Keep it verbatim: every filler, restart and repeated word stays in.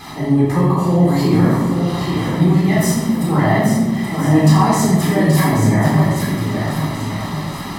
And we poke a hole here. You would get some threads. We're going to tie some threads from there.